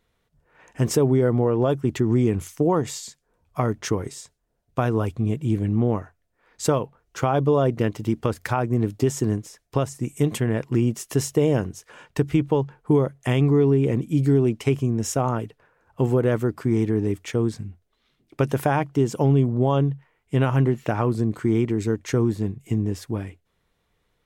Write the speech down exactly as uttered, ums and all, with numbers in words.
And so we are more likely to reinforce our choice by liking it even more. So tribal identity plus cognitive dissonance plus the internet leads to stands, to people who are angrily and eagerly taking the side of whatever creator they've chosen. But the fact is, only one in a hundred thousand creators are chosen in this way.